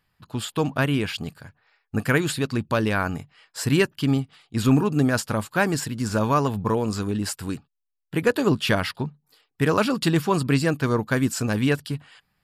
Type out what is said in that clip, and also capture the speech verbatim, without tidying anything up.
кустом орешника, на краю светлой поляны, с редкими изумрудными островками среди завалов бронзовой листвы. Приготовил чашку, переложил телефон с брезентовой рукавицы на ветки,